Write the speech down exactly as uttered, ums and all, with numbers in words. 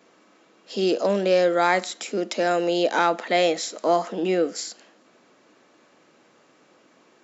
He only writes to tell me our plans of news.